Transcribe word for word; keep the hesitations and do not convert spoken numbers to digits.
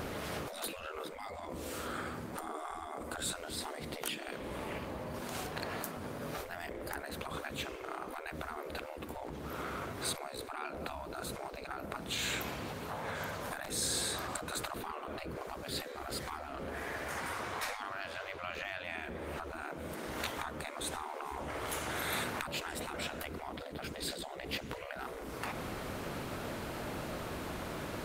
Složenosť málo. A krsenosť sa mi týče, nevím, kaj naj sploh rečem v nepravem trenutku smo izbrali to, da smo odigrali pač res katastrofalno tekmo, dobesedno razpadali. Moram reči, da ni bilo želje, pa da tako enostavno pač najslabša tekma od letošnje sezone, če pogledam.